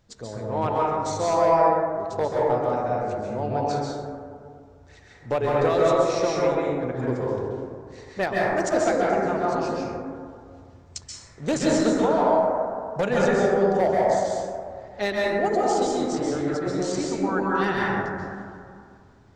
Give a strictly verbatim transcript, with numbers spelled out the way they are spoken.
what's going on inside. We'll talk about that in a few moments. But it does show me an equivalent. Now, let's get back to the composition. This is the car, but it is in all parts. And one of the secrets here is when you see the word and,